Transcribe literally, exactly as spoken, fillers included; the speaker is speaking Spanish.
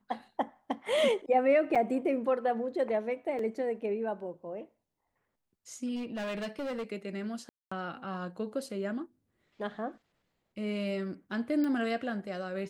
Ya veo que a ti te importa mucho, te afecta el hecho de que viva poco, ¿eh? Sí, la verdad es que desde que tenemos a, a Coco, se llama, Ajá. eh, antes no me lo había planteado, a ver